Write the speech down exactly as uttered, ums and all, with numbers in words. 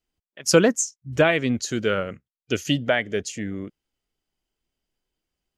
And so let's dive into the, the feedback that you